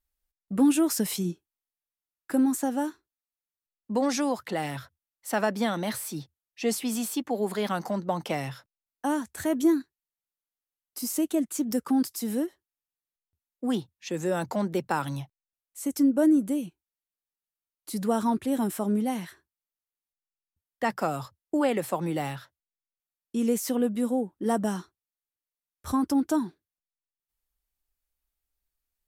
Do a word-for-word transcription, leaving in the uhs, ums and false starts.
Bonjour Sophie. Comment ça va? Bonjour Claire. Ça va bien, merci. Je suis ici pour ouvrir un compte bancaire. Ah, très bien. Tu sais quel type de compte tu veux? Oui, je veux un compte d'épargne. C'est une bonne idée. Tu dois remplir un formulaire. D'accord. Où est le formulaire? Il est sur le bureau, là-bas. Prends ton temps.